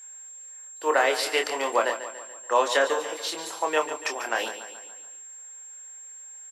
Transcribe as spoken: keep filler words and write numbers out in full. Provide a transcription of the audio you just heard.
또 라이시 대통령과는 러시아도 핵심 서명국 중 하나인